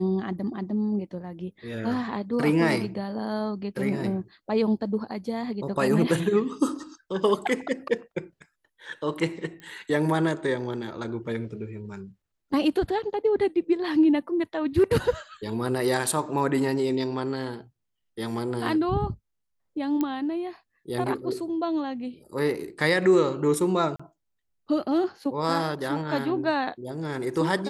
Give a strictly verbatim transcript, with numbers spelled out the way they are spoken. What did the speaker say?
adem-adem gitu lagi. Yeah. Ah, aduh Teringai. Aku lagi galau gitu. Uh, payung teduh aja gitu. Oh, payung kan, teduh. Oke. Oke. Yang mana tuh yang mana? Lagu Payung Teduh yang mana? Nah itu kan tadi udah dibilangin, aku nggak tahu judul. Yang mana ya, sok mau dinyanyiin yang mana? Yang mana? Aduh, yang mana ya? Yang ntar aku sumbang lagi. Weh, kayak Dul, Dul sumbang. Heeh, suka, Wah, jangan, suka juga. Jangan, itu haji